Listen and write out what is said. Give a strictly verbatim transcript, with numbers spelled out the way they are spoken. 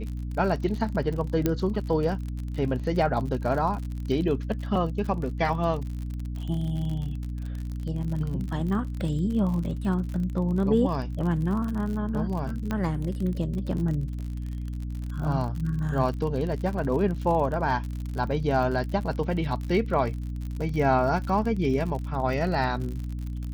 đó là chính sách mà trên công ty đưa xuống cho tôi á, thì mình sẽ dao động từ cỡ đó, chỉ được ít hơn chứ không được cao hơn. À, vậy là mình ừ. cũng phải note kỹ vô để cho bên tu nó Đúng biết rồi. để mà nó nó nó nó, Đúng rồi. nó làm cái chương trình đó cho mình. Ờ, à. Rồi tôi nghĩ là chắc là đủ info rồi đó bà. Là bây giờ là chắc là tôi phải đi học tiếp rồi. Bây giờ á, có cái gì á, một hồi á là